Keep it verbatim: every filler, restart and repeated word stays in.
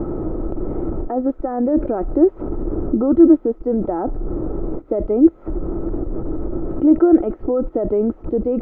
As a standard practice, go to the System tab, Settings, click on Export Settings to take